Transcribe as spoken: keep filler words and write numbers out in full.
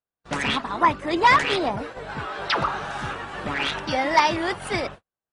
他把外壳压扁。原来如此，